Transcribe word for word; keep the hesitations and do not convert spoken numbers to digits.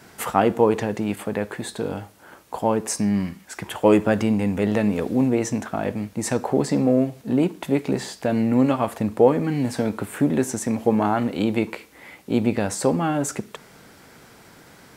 Freibeuter, die vor der Küste kreuzen. Es gibt Räuber, die in den Wäldern ihr Unwesen treiben. Dieser Cosimo lebt wirklich dann nur noch auf den Bäumen. So ein Gefühl, das ist im Roman ewig, ewiger Sommer. Es gibt